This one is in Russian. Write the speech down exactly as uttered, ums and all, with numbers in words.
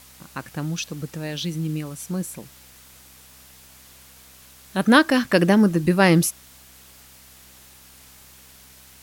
а к тому, чтобы твоя жизнь имела смысл. Однако, когда мы добиваемся